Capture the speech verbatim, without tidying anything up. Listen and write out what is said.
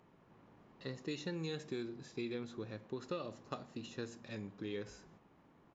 and stations near stadiums will have posters of club fixtures and players